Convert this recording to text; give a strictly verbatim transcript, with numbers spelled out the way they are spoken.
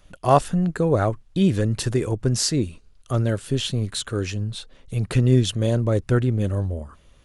often go out even to the open sea on their fishing excursions in canoes manned by thirty men or more.